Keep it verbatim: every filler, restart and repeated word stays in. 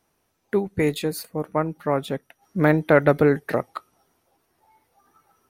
Two pages for one project meant a double truck.